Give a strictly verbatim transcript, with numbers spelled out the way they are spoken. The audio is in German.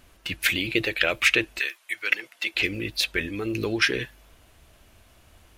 Die Pflege der Grabstätte übernimmt die Chemnitz-Bellman-Loge.